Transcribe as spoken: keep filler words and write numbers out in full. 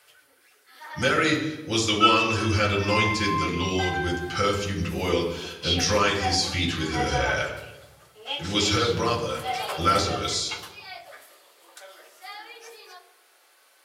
Mary was the one who had anointed the Lord with perfumed oil and dried his feet with her hair. It was her brother, Lazarus,